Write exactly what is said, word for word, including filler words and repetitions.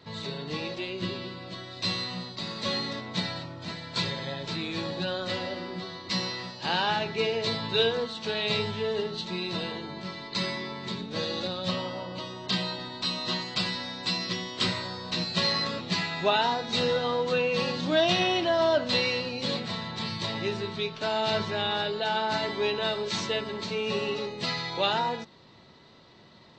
sunny days. As you've gone, I get the strangest feeling you belong. Why does it always rain on me? Is it because I lied when I was seventeen? Why